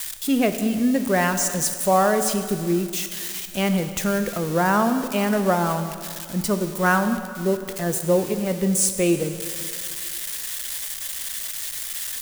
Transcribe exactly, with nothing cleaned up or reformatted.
He had eaten the grass as far as he could reach, and had turned around and around until the ground looked as though it had been spaded.